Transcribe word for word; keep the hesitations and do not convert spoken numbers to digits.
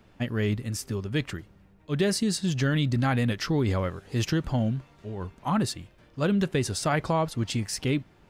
night raid and steal the victory. Odysseus' journey did not end at Troy, however. His trip home, or Odyssey, led him to face a Cyclops, which he escaped